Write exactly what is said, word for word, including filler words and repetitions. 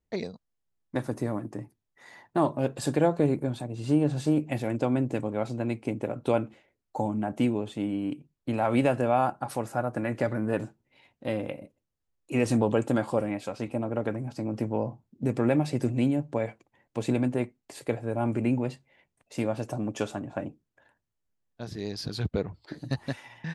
Ha ido. Efectivamente. No, eh, eso creo que, o sea, que si sigues así, eso eventualmente, porque vas a tener que interactuar con nativos y, y la vida te va a forzar a tener que aprender eh, y desenvolverte mejor en eso. Así que no creo que tengas ningún tipo de problemas y tus niños, pues posiblemente se crecerán bilingües si vas a estar muchos años ahí. Así es, eso espero.